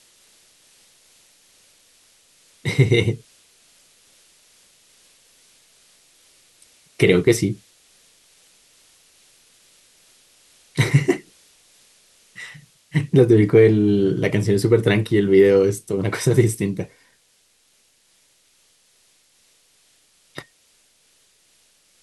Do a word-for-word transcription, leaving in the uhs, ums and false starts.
Creo que sí. Lo típico, el, la canción es súper tranqui, el video es toda una cosa distinta.